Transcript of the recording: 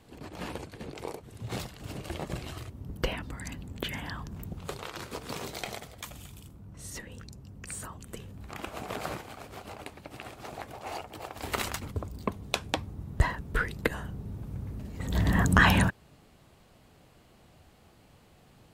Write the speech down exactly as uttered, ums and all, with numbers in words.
tamarind jam, sweet, salty, paprika. I am